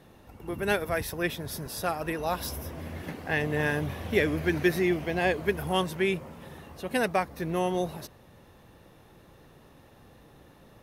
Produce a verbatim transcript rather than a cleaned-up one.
We've been out of isolation since Saturday last, and um, yeah, we've been busy, we've been out, we've been to Hornsby, so we're kind of back to normal.